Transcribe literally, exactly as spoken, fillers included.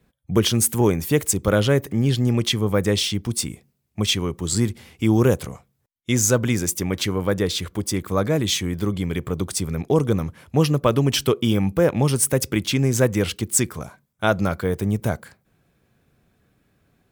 Большинство инфекций поражает нижние мочевыводящие пути – мочевой пузырь и уретру. Из-за близости мочевыводящих путей к влагалищу и другим репродуктивным органам можно подумать, что И М П может стать причиной задержки цикла. Однако это не так.